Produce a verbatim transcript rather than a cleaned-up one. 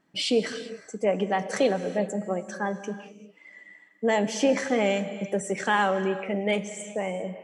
להמשיך, רציתי להגיד להתחיל, אבל בעצם כבר התחלתי, להמשיך את השיחה או להיכנס